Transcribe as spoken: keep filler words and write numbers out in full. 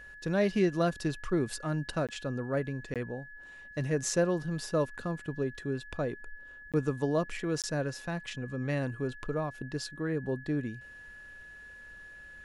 Tonight he had left his proofs untouched on the writing table, and had settled himself comfortably to his pipe, with the voluptuous satisfaction of a man who has put off a disagreeable duty.